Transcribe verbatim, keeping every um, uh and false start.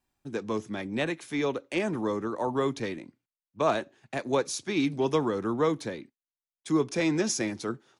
that both magnetic field and rotor are rotating. But at what speed will the rotor rotate? To obtain this answer,